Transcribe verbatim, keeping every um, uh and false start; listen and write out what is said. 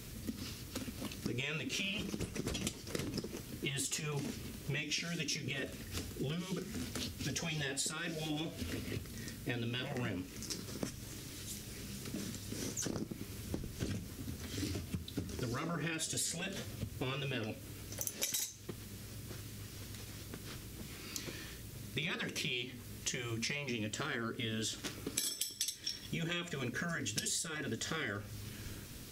Again, the key is to make sure that you get lube between that side wall and the metal rim. The rubber has to slip on the metal. The other key to changing a tire is you have to encourage this side of the tire